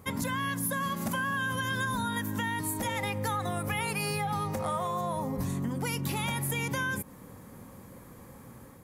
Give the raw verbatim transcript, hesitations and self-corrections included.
Drive so far with only fat static on the radio, oh, and we can't see those